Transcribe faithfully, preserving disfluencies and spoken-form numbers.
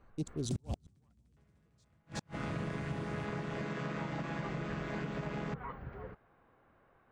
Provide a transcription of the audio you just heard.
It was what?